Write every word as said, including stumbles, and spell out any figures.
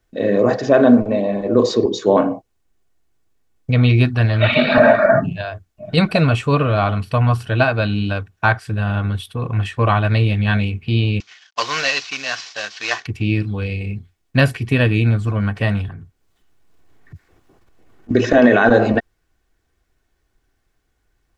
آه، رحت فعلا آه، الأقصر وأسوان. جميل جدا المكان. آه، يمكن مشهور على مستوى مصر، لا بل بالعكس ده مشتو- مشهور عالميا يعني. في أظن لقيت في ناس سياح كتير وناس كتيرة جايين يزوروا المكان يعني. بالفعل العدد هناك